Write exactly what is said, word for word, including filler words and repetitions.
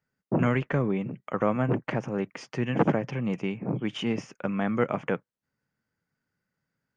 Norica Wien, a Roman Catholic student fraternity which is a member of the